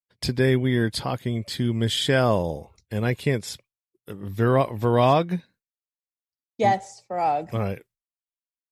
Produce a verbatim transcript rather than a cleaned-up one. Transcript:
Today we are talking to Michelle, and I can't sp- Vir- Virag? Yes, Virag. All right.